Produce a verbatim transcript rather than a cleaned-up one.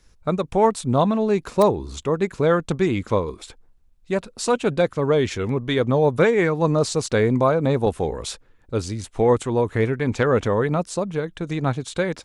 and the ports nominally closed or declared to be closed. Yet such a declaration would be of no avail unless sustained by a naval force, as these ports were located in territory not subject to the United States.